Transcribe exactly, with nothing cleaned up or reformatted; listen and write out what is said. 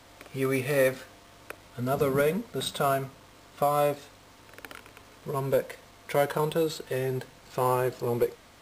Here we have another ring, this time five rhombic tricounters and five rhombic